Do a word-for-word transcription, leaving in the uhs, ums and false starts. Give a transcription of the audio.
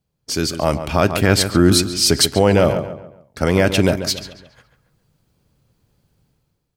on Podcast Cruise six point oh. Coming at you next.